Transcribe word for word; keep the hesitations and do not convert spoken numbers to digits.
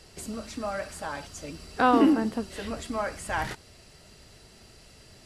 It's much more exciting. Oh, fantastic. It's much more exciting.